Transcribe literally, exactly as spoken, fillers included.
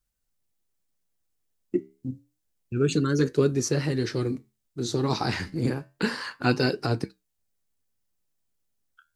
يا باشا انا عايزك تودي ساحل يا شرم بصراحة يعني. هت... هت...